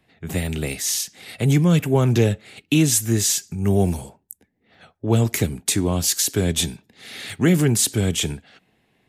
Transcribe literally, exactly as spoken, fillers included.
than less. And you might wonder, is this normal? Welcome to Ask Spurgeon. Reverend Spurgeon